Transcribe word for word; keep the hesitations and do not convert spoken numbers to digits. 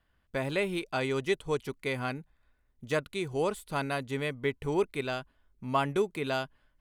ਪਹਿਲੇ ਹੀ ਆਯੋਜਿਤ ਹੋ ਚੁੱਕੇ ਹਨ, ਜਦਕਿ ਹੋਰ ਸਥਾਨਾਂ ਜਿਵੇਂ ਬਿਠੂਰ ਕਿਲ੍ਹਾ, ਮਾਂਡੂ ਕਿਲ੍ਹਾ